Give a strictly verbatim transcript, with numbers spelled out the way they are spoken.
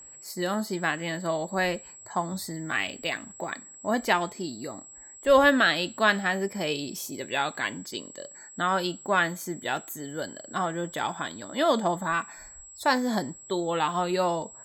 使用洗发精的时候，我会同时买两罐，我会交替用，就我会买一罐它是可以洗的比较干净的，然后一罐是比较滋润的，然后我就交换用，因为我头发算是很多，然后又